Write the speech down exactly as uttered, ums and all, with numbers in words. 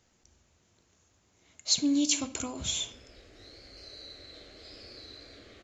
сменить вопрос